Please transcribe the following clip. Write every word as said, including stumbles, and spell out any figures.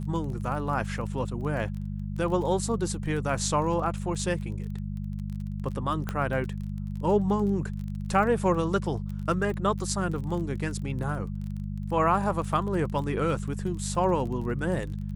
Mung, thy life shall float away. There will also disappear thy sorrow at forsaking it. But the man cried out, O Mung, tarry for a little, and make not the sign of Mung against me now. For I have a family upon the earth with whom sorrow will remain,